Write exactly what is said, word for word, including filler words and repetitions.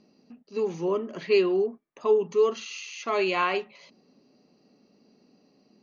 ddwfn, rhyw, powdwr sioeau,